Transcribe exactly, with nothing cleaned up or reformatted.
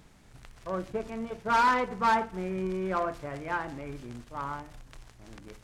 Oh, chicken, you tried to bite me, oh, I tell you I made him fly. And get